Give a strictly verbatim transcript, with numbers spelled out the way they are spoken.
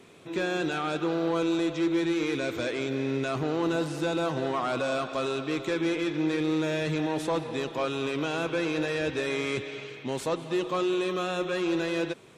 كان عدوا لجبريل فإنه نزله على قلبك بإذن الله مصدقا لما بين يديه مصدقا لما بين يديه